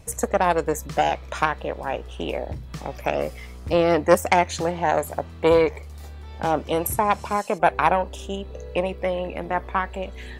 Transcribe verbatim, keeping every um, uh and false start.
Just took it out of this back pocket right here, okay? And this actually has a big um, inside pocket, but I don't keep anything in that pocket.